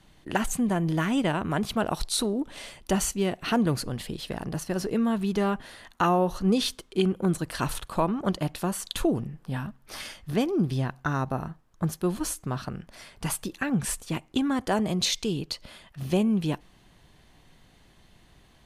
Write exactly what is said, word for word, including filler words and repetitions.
lassen dann leider manchmal auch zu, dass wir handlungsunfähig werden, dass wir also immer wieder auch nicht in unsere Kraft kommen und etwas tun, ja. Wenn wir aber uns bewusst machen, dass die Angst ja immer dann entsteht, wenn wir